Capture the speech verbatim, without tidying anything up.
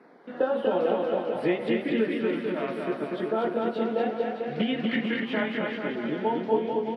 Sonra zencefil ve sarımsağı çıkartıp içinden bir küçük çay kaşığı limon koyun.